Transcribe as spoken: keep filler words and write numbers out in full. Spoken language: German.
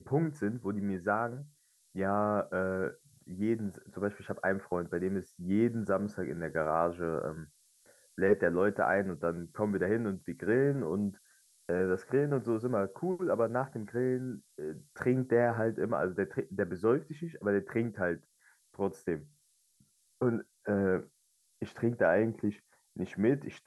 Punkt sind, wo die mir sagen, ja, äh, jeden, zum Beispiel, ich habe einen Freund, bei dem ist jeden Samstag in der Garage, ähm, lädt der Leute ein und dann kommen wir dahin und wir grillen und äh, das Grillen und so ist immer cool, aber nach dem Grillen äh, trinkt der halt immer, also der, trin- der besäuft sich nicht, aber der trinkt halt trotzdem. Und äh, ich trinke da eigentlich nicht mit. Ich